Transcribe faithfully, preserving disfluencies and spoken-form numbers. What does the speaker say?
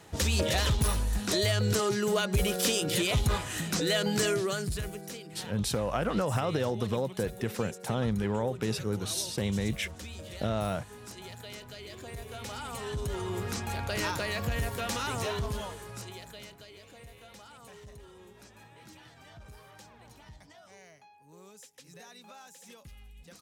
Let them know Lou, I be the king, yeah. Let them know runs everything. And so I don't know how they all developed at different time. They were all basically the same age. Uh,